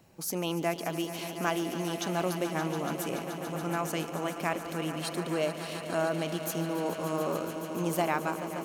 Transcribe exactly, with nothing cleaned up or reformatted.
Musíme im dať, aby mali niečo na rozbeh ambulancie. Lebo naozaj lekár, ktorý vyštuduje medicínu, nezarába